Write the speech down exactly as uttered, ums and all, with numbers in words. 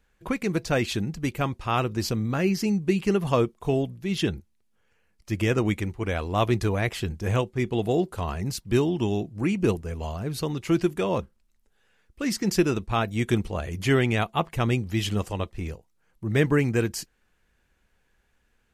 A quick invitation to become part of this amazing beacon of hope called Vision. Together we can put our love into action to help people of all kinds build or rebuild their lives on the truth of God. Please consider the part you can play during our upcoming Vision-a-thon appeal, remembering that it's